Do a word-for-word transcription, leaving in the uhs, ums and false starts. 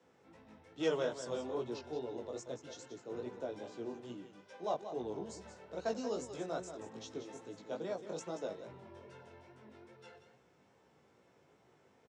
Первая в своем роде школа лапароскопической колоректальной хирургии LabColor.Rus проходила с двенадцатого по четырнадцатое декабря в Краснодаре.